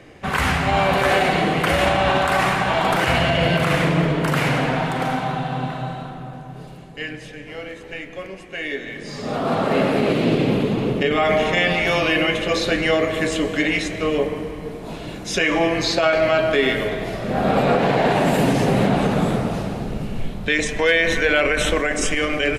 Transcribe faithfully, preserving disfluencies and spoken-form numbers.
El Señor esté con ustedes. Evangelio de nuestro Señor Jesucristo según San Mateo. Después de la resurrección del